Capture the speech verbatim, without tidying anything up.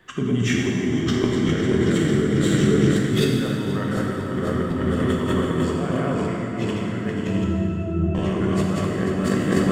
чтобы ничего не было.